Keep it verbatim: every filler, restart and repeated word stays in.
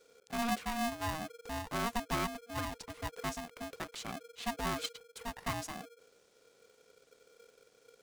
On turning around, all the black and white of her present complexion she blushed to a crimson.